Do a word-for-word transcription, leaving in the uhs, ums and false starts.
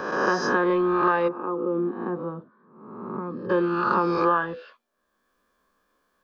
having life album ever. Then I'm life.